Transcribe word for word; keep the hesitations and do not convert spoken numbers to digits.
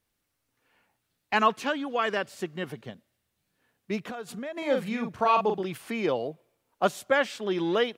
And I'll tell you why that's significant. Because many of you probably feel, especially lately,